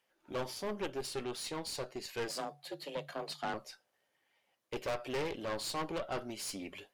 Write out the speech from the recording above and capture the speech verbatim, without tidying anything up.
L'ensemble de solutions satisfaisant toutes les contraintes est appelé l'ensemble admissible.